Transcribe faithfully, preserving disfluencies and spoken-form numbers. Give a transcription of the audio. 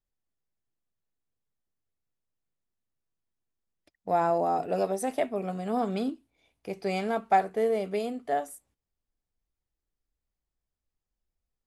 Wow, wow. Lo que pasa es que por lo menos a mí, que estoy en la parte de ventas,